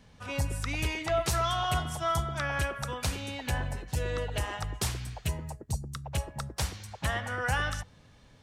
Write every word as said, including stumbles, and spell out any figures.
I can see you brought some herb for me, not the dreadlocks and rasta.